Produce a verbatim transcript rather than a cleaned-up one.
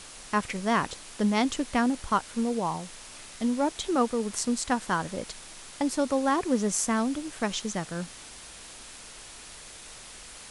After that, the man took down a pot from the wall and rubbed him over with some stuff out of it, and so the lad was as sound and fresh as ever.